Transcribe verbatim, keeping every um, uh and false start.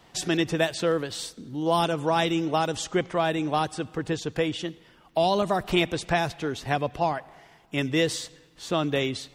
into that service. A lot of writing, a lot of script writing, lots of participation. All of our campus pastors have a part in this Sunday's